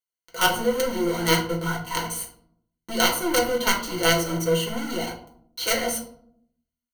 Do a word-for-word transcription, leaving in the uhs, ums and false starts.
positive review on Apple Podcasts. We also love to talk to you guys on social media. Share us